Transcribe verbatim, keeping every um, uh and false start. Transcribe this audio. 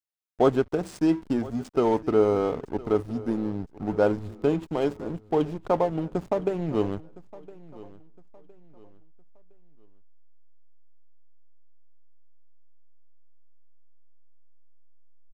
pode até ser que exista outra, outra vida em lugares distantes, mas a gente pode acabar nunca sabendo, né?